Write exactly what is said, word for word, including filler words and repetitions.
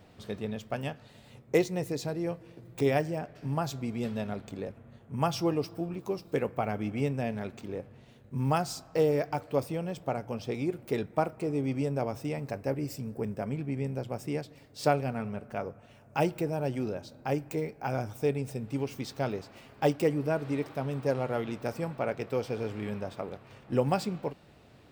que tiene España, es necesario que haya más vivienda en alquiler, más suelos públicos, pero para vivienda en alquiler, más eh, actuaciones para conseguir que el parque de vivienda vacía, en Cantabria hay cincuenta mil viviendas vacías, salgan al mercado. Hay que dar ayudas, hay que hacer incentivos fiscales, hay que ayudar directamente a la rehabilitación para que todas esas viviendas salgan. Lo más importante